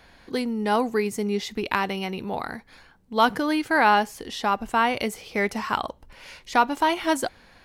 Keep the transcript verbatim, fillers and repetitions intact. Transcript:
no reason you should be adding any more. Luckily for us, Shopify is here to help. Shopify has